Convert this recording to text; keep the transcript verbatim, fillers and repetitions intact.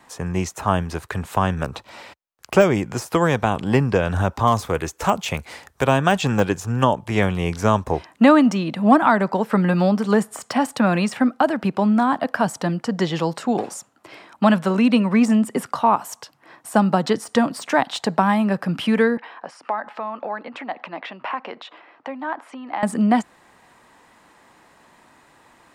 in these times of confinement. Chloe, the story about Linda and her password is touching, but I imagine that it's not the only example. No, indeed. One article from Le Monde lists testimonies from other people not accustomed to digital tools. One of the leading reasons is cost. Some budgets don't stretch to buying a computer, a smartphone, or an internet connection package. They're not seen as necessary.